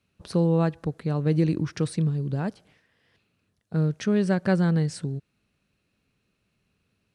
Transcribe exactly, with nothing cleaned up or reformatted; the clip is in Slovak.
absolvovať, pokiaľ vedeli už, čo si majú dať. Čo je zakázané sú